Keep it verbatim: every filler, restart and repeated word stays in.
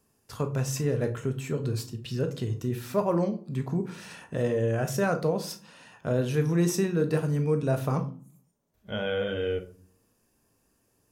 passer à la clôture de cet épisode qui a été fort long, du coup, et assez intense. Euh, je vais vous laisser le dernier mot de la fin. Euh...